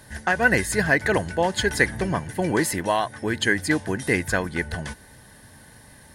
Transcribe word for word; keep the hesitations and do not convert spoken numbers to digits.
艾巴尼斯喺吉隆坡出席東盟峰會時話，會聚焦本地就業同